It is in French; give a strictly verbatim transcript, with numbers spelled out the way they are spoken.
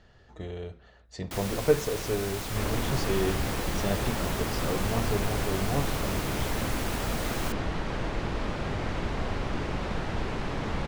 Donc, euh, c'est une pente. En fait, ça, ça, son évolution, c'est c'est un pic en fait. Ça augmente, ça augmente, ça augmente.